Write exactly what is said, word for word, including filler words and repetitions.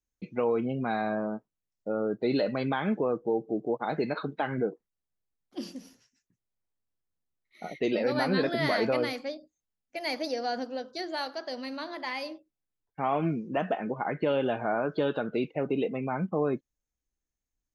rồi, nhưng mà ờ, tỷ lệ may mắn của của của của Hải thì nó không tăng được. Ờ, tỷ lệ Đừng may có may mắn thì nó mắn nữa cũng vậy à, cái thôi. này phải cái này phải dựa vào thực lực chứ sao có từ may mắn ở đây. Không, đám bạn của Hải chơi là hả, chơi toàn tỷ theo tỷ lệ may mắn thôi.